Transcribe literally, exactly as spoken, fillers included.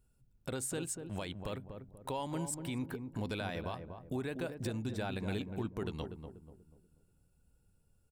Russell's wiper, common skink മുതലായവ ഉരഗ ജന്തുജാലങ്ങളിൽ ഉൾപ്പെടുന്നു.